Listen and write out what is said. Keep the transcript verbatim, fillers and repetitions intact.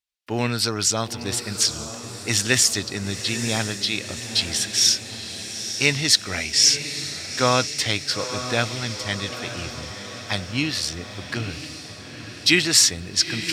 born as a result of this incident, is listed in the genealogy of Jesus. In his grace, God takes what the devil intended for evil and uses it for good. Judah's sin is controlled